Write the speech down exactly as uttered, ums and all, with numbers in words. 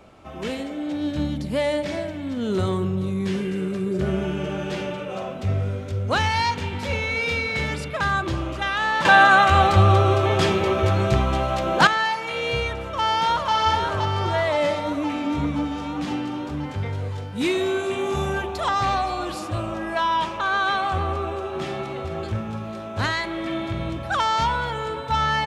Will tell on you when tears come down like falling rain. You toss around and call my